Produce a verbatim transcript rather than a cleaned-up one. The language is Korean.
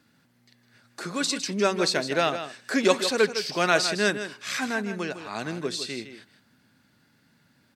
그것이 중요한 것이 아니라 그 역사를 주관하시는 하나님을 아는 것이